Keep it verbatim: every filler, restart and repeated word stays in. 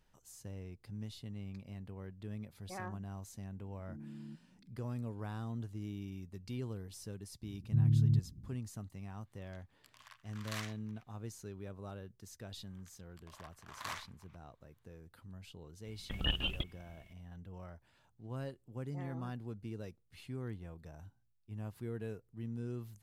say, commissioning and or doing it for yeah. someone else and or going around the the dealers, so to speak, and actually just putting something out there. And then obviously we have a lot of discussions, or there's lots of discussions about like the commercialization of yoga and or what what in yeah. your mind would be like pure yoga. You know, if we were to remove